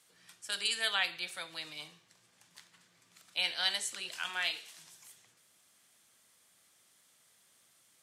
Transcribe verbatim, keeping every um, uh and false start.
So these are like different women. And honestly, I might...